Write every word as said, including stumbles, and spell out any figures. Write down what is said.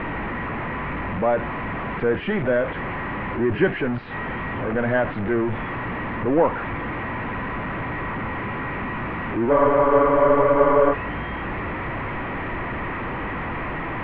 But to achieve that, the Egyptians are going to have to do the work. We